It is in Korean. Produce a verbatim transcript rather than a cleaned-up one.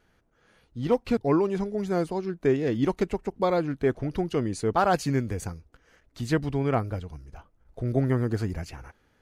이렇게 언론이 성공신화를 써줄 때에 이렇게 쪽쪽 빨아줄 때에 공통점이 있어요. 빨아지는 대상. 기재부 돈을 안 가져갑니다. 공공영역에서 일하지 않아요.